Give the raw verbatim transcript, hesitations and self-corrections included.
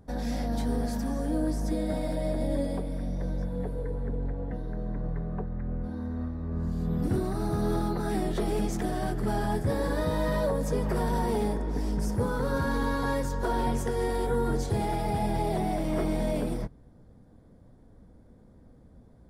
Чувствую здесь. Но моя жизнь как вода утекает сквозь пальцы ручей.